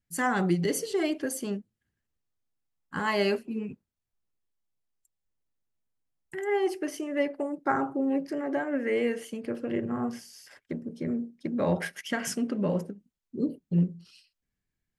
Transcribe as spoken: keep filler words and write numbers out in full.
sabe? Desse jeito, assim. Ai, aí eu fui, é, tipo assim, veio com um papo muito nada a ver, assim, que eu falei, nossa, que, que, que bosta, que assunto bosta. Enfim.